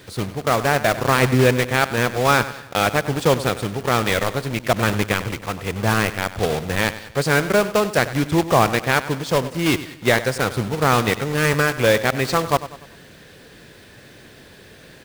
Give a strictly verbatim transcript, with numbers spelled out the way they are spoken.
สนับสนุนพวกเราได้แบบรายเดือนนะครับนะเพราะว่าถ้าคุณผู้ชมสนับสนุนพวกเราเนี่ยเราก็จะมีกำลังในการผลิตคอนเทนต์ได้ครับผมนะฮะเพราะฉะนั้นเริ่มต้นจาก YouTube ก่อนนะครับคุณผู้ชมที่อยากจะสนับสนุนพวกเราเนี่ยก็ง่ายมากเลยครับในช่อง